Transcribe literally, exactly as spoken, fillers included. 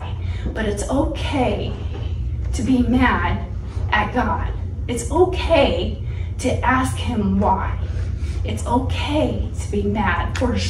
But it's okay to be mad at God. It's okay to ask him why. It's okay to be mad for